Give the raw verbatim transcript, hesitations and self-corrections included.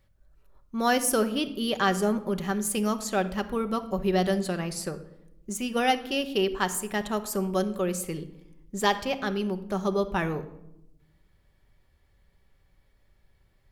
মই শ্বহীদ ই আজম উধাম সিঙক শ্ৰদ্ধাপূৰ্বক অভিবাদন জনাইছো, যিগৰাকীয়ে সেই ফাঁচীকাঠক চুম্বন কৰিছিল যাতে আমি মুক্ত হ'ব পাৰো।